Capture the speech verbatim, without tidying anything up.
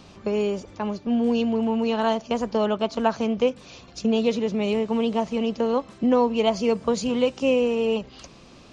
Pues estamos muy, muy, muy, muy agradecidas a todo lo que ha hecho la gente. Sin ellos y los medios de comunicación y todo, no hubiera sido posible que